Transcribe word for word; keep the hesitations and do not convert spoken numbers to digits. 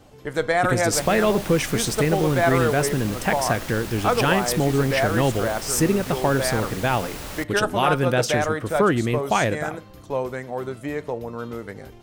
If the battery because has despite all the push for sustainable and green investment in the tech sector, there's a giant smoldering Chernobyl sitting at the heart of Silicon Valley, which a lot of investors would prefer you remain quiet about. Clothing or the vehicle when removing it.